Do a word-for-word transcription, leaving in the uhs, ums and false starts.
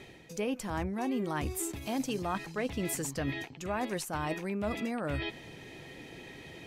daytime running lights, anti-lock braking system, driver's side remote mirror,